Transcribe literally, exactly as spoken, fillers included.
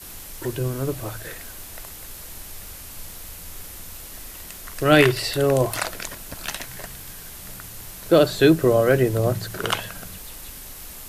we'll do another pack. Right, so got a super already though, that's good.